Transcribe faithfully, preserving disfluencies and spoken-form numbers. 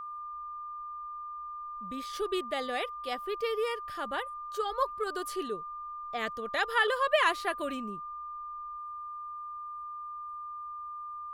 বিশ্ববিদ্যালয়ের ক্যাফেটেরিয়ার খাবার চমকপ্রদ ছিল। এতটা ভালো হবে আশা করিনি!